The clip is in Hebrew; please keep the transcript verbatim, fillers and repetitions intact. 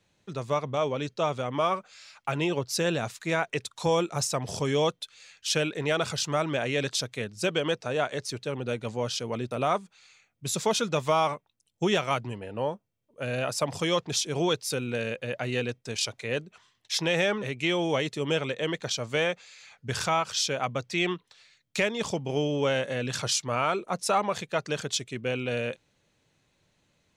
דבר בא ווליד טאהא ואמר, אני רוצה להפקיע את כל הסמכויות של עניין החשמל מאיילת שקד. זה באמת היה עץ יותר מדי גבוה שווליד עליו. בסופו של דבר הוא ירד ממנו, הסמכויות נשארו אצל איילת שקד, שניהם הגיעו, הייתי אומר, לעמק השווה, בכך שהבתים כן יחוברו לחשמל, הצעה מרחיקת לכת שקיבל